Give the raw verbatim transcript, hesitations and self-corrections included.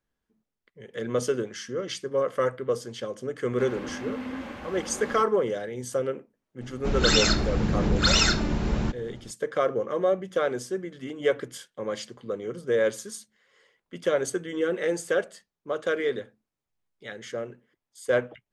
Elmasa dönüşüyor. İşte farklı basınç altında kömüre dönüşüyor. Ama ikisi de karbon yani. İnsanın vücudunda da bol miktarda karbon var. E, ikisi de karbon. Ama bir tanesi bildiğin yakıt amaçlı kullanıyoruz. Değersiz. Bir tanesi de dünyanın en sert materyali. Yani şu an sert